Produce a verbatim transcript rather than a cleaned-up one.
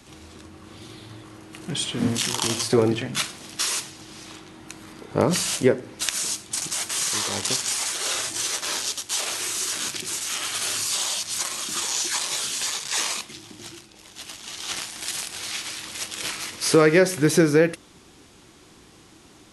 Jeszcze nic tu on. Huh? Yep. So I guess this is it.